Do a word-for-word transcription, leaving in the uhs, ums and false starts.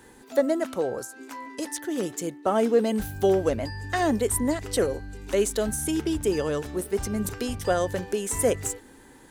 Feminopause. It's created by women for women, and it's natural, based on C B D oil with vitamins B twelve and B six.